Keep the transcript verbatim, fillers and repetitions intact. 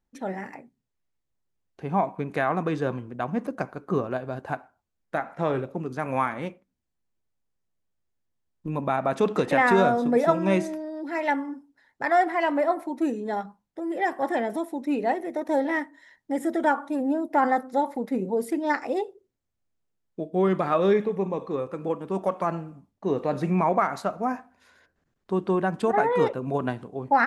trở lại. Thấy họ khuyến cáo là bây giờ mình phải đóng hết tất cả các cửa lại và thật tạm thời là không được ra ngoài ấy. Nhưng mà bà bà chốt cửa chặt chưa? Là Xuống mấy xuống ông ngay hay là bạn ơi, hay là mấy ông phù thủy nhở? Tôi nghĩ là có thể là do phù thủy đấy, vì tôi thấy là ngày xưa tôi đọc thì như toàn là do phù thủy hồi sinh lại ấy. ôi bà ơi, tôi vừa mở cửa tầng một này tôi còn toàn cửa toàn dính máu bà, sợ quá. Tôi tôi đang chốt lại cửa Đấy, tầng một này. Ôi khóa